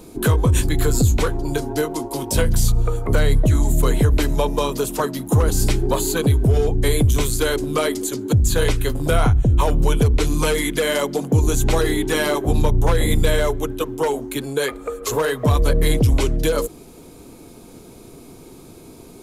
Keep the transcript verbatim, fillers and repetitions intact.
cover because it's written in biblical text. Thank you for hearing my mother's prayer request. My city wore angels at night to protect. If not, I would have been laid out when bullets sprayed out, with my brain out, with the broken neck, dragged by the angel of death.